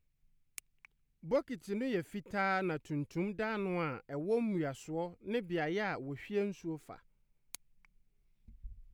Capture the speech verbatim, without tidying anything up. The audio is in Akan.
Bokiti no yɛ fitaa na tuntum da ano a ɛwɔ mmuasoɔ ne beae a wɔhwie nsuo fa.